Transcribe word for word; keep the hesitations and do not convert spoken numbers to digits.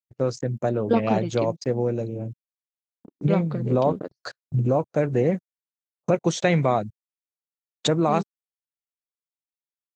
तो सिंपल हो गया ब्लॉक कर यार, देती जॉब हूँ। से वो लगेगा। नहीं ब्लॉक कर देती हूँ ब्लॉक बस। ब्लॉक कर दे, पर कुछ टाइम बाद, जब हुँ। लास्ट